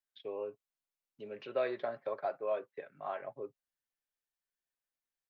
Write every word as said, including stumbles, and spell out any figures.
说：“你们知道一张小卡多少钱吗？”然后